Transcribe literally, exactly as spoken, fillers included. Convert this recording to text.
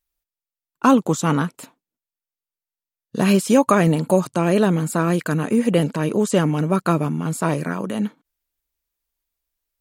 Alkusanat. Lähes jokainen kohtaa elämänsä aikana yhden tai useamman vakavamman sairauden.